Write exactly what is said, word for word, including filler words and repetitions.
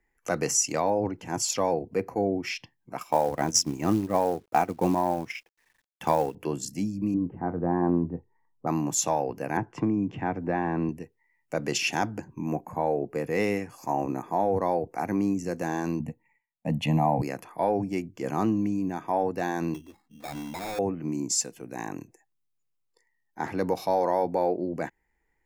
و بسیار کس را بکشت و خوارزمیان را برگماشت تا دزدی می کردند و مصادرت می کردند و به شب مکابره خانه ها را برمی زدند و جنایت های گران می نهادند و مال می ستودند. اهل بخارا با او به